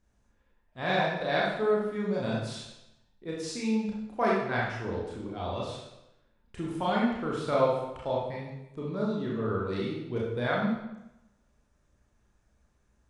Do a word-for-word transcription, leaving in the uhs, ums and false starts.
And after a few minutes, it seemed quite natural to Alice to find herself talking familiarly with them.